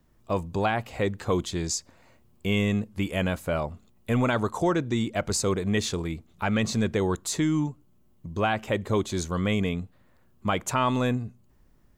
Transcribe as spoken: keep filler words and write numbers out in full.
of black head coaches in the N F L. And when I recorded the episode initially, I mentioned that there were two black head coaches remaining, Mike Tomlin